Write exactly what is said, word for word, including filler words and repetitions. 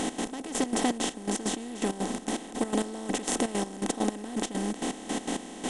like his intentions, as usual, were on a larger scale than Tom imagined.